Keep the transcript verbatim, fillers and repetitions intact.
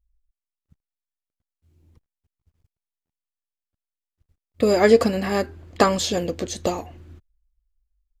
对，而且可能他当事人都不知道。